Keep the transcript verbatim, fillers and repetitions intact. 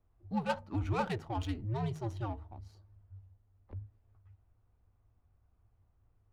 Ouverte aux joueurs étrangers non licenciés en France.